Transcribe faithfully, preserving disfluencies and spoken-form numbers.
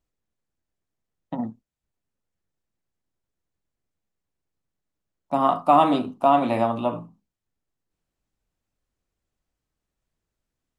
हम्म। कहाँ कहाँ मिल कहाँ मिलेगा मतलब?